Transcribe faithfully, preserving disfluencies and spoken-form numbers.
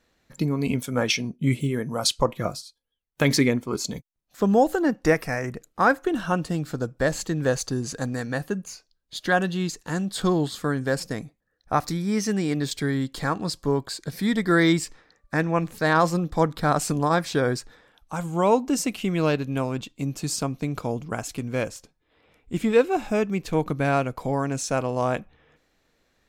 acting on the information you hear in Rust podcasts. Thanks again for listening. For more than a decade, I've been hunting for the best investors and their methods, strategies, and tools for investing. After years in the industry, countless books, a few degrees, and one thousand podcasts and live shows, I've rolled this accumulated knowledge into something called Rask Invest. If you've ever heard me talk about a core and a satellite,